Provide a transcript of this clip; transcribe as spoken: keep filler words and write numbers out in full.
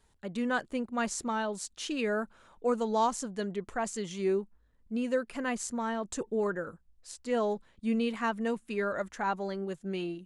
I do not think my smiles cheer, or the loss of them depresses you. Neither can I smile to order. Still, you need have no fear of traveling with me.